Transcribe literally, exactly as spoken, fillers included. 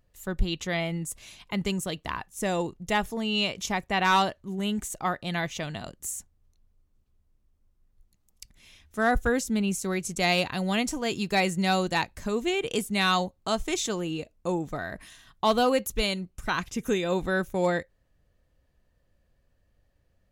for patrons and things like that. So definitely check that out. Links are in our show notes. For our first mini story today, I wanted to let you guys know that COVID is now officially over. Although it's been practically over for